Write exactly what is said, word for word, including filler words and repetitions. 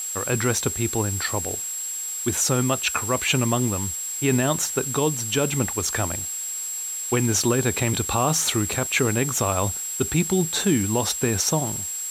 are addressed to people in trouble. With so much corruption among them, he announced that God's judgment was coming. When this later came to pass through capture and exile, the people too lost their song.